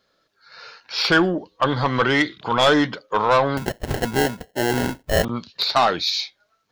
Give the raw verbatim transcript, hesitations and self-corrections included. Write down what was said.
Lliw yng Nghymru gwnaed rownd poblogaidd yn llaes.